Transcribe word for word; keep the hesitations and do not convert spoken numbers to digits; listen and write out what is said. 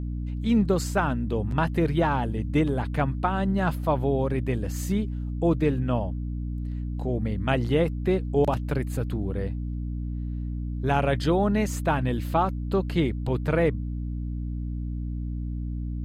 indossando materiale della campagna a favore del sì o del no, come magliette o attrezzature. La ragione sta nel fatto che potrebbe